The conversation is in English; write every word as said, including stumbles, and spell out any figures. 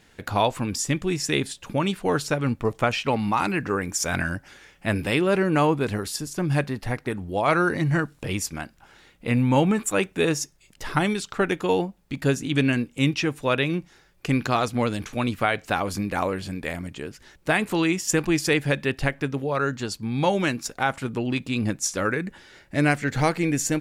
A call from SimpliSafe's twenty-four seven professional monitoring center, and they let her know that her system had detected water in her basement. In moments like this, time is critical because even an inch of flooding can cause more than twenty-five thousand dollars in damages. Thankfully, SimpliSafe had detected the water just moments after the leaking had started, and after talking to